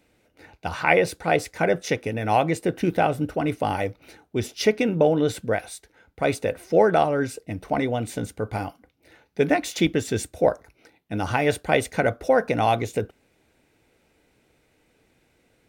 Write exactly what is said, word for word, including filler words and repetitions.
The highest priced cut of chicken in August of two thousand twenty-five was chicken boneless breast, priced at four dollars and twenty-one cents per pound. The next cheapest is pork, and the highest priced cut of pork in August of